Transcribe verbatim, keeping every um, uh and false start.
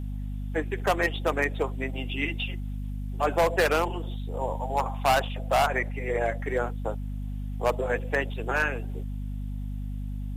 especificamente também sobre meningite, nós alteramos uma faixa etária, que é a criança, o adolescente, né,